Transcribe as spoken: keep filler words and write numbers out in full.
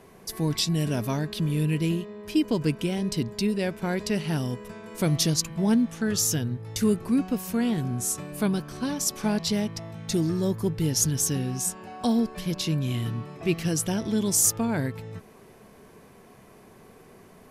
It's fortunate of our community, people began to do their part to help. From just one person to a group of friends, from a class project to local businesses, all pitching in because that little spark